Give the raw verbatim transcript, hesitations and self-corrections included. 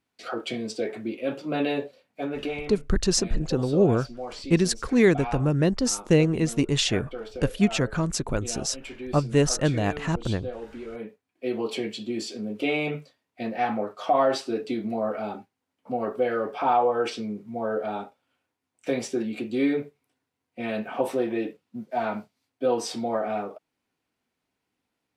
cartoons that can be implemented in the game. Active participant in the war, it is clear that the momentous uh, thing is the issue, the future consequences you know, of this and that happening. That will be able to introduce in the game and add more cards that do more, um, more variable powers and more uh, things that you could do, and hopefully they um, build some more uh,